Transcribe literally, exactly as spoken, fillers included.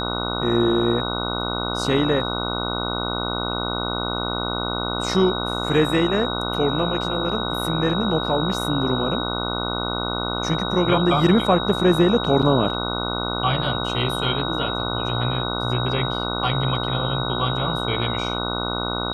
Ee, şeyle şu frezeyle torna makinelerin isimlerini not almışsındır umarım. Çünkü programda Yok, yirmi farklı frezeyle torna var. Aynen şeyi söyledi zaten hoca, hani bize direkt hangi makinelerin kullanacağını söylemiş.